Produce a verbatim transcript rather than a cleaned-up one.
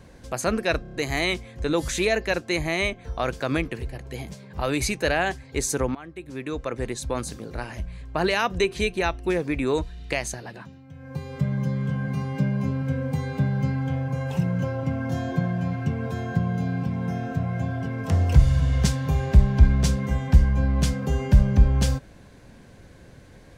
पसंद करते हैं तो लोग शेयर करते हैं और कमेंट भी करते हैं। और इसी तरह इस रोमांटिक वीडियो पर भी रिस्पॉन्स मिल रहा है। पहले आप देखिए कि आपको यह वीडियो कैसा लगा।